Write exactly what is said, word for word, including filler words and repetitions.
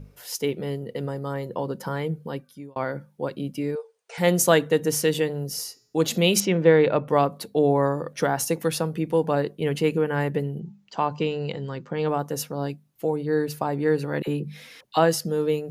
statement in my mind all the time, like you are what you do. Hence, like the decisions, which may seem very abrupt or drastic for some people, but you know, Jacob and I have been talking and like praying about this for like four years, five years already. Us moving